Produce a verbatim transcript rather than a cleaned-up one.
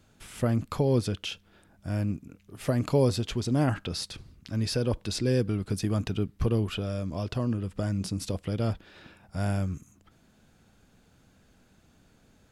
Frank Kozic, and Frank Kozic was an artist, and he set up this label because he wanted to put out um, alternative bands and stuff like that. Um,